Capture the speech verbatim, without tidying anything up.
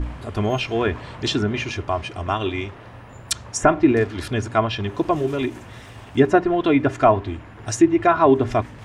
אתה ממש רואה, יש איזה מישהו שפעם אמר לי, שמתי לב לפני איזה כמה שנים, כל פעם הוא אומר לי, יצאתי מאוטו, היא דפקה אותי, עשיתי ככה, הוא דפק.